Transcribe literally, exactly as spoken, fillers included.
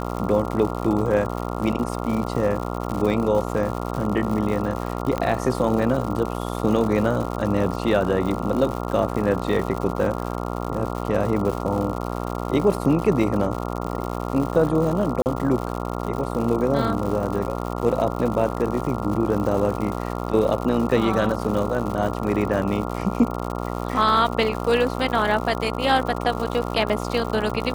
Don't look to है, winning speech है, going of है, हंड्रेड मिलियन है। ये ऐसे सॉन्ग है ना, जब सुनोगे ना एनर्जी आ जाएगी, मतलब काफ़ी एनर्जेटिक होता है यार, क्या ही बताऊँ। एक बार सुन के देखना इनका जो है ना डोंट लुक, एक बार सुन लोगे ना हाँ। मज़ा आ जाएगा। और आपने बात कर दी थी गुरु रंधावा की, तो आपने उनका हाँ। ये गाना सुना होगा, नाच मेरी रानी। हाँ बिल्कुल, उसमें नौरा फतेही थी और मतलब वो जो केमिस्ट्री उन दोनों की थी